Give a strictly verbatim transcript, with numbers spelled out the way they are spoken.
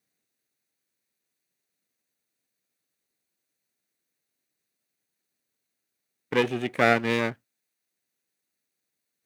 Prejudicar, né.